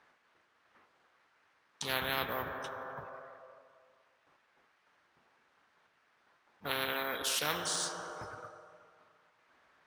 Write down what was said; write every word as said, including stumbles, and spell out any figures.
يعني على الأرض. آه الشمس.